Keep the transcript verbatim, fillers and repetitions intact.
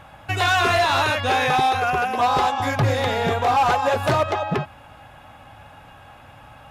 गाया गया मांगने वाले सब